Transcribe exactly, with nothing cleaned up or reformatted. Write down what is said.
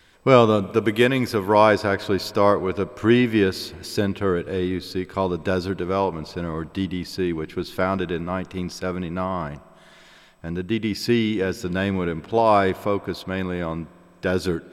Well, the, the beginnings of RISE actually start with a previous center at A U C called the Desert Development Center, or D D C, which was founded in nineteen seventy-nine. And the D D C, as the name would imply, focused mainly on desert